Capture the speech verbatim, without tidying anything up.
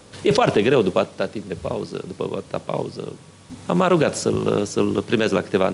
E foarte greu după atâta timp de pauză, după atâta pauză. M-a rugat să-l, să-l primez la câteva